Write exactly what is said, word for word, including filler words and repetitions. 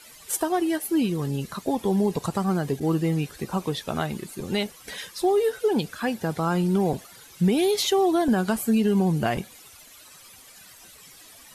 伝わりやすいように書こうと思うとカタカナでゴールデンウィークって書くしかないんですよね。そういう風に書いた場合の名称が長すぎる問題。